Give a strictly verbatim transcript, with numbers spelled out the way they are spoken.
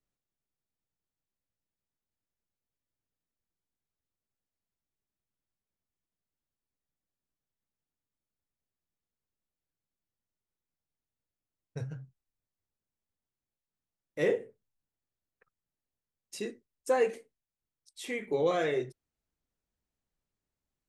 诶，其实在去国外